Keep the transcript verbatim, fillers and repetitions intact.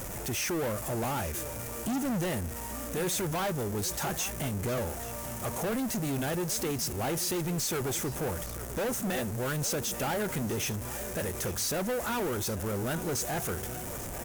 to shore alive. Even then, their survival was touch and go. According to the United States Life-Saving Service report, both men were in such dire condition that it took several hours of relentless effort.